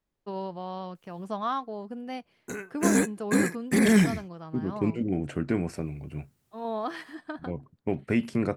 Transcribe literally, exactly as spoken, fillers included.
또 뭐 이렇게 엉성하고 근데 그건 진짜 원래 돈 주고 못 사는 그거 돈 거잖아요. 주고 절대 못 사는 거죠. 어, 뭐, 뭐 베이킹